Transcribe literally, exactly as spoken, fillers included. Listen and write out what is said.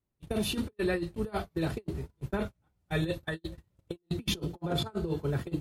estar siempre a la altura de la gente, estar al, al, en el piso conversando con la gente.